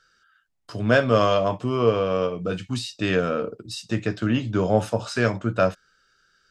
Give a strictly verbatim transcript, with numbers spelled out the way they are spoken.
pour même euh, un peu, euh, bah, du coup, si t'es euh, si t'es catholique, de renforcer un peu ta